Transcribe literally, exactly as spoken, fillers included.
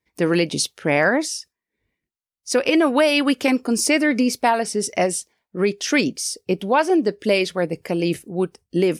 the religious prayers. So in a way, we can consider these palaces as retreats. It wasn't the place where the caliph would live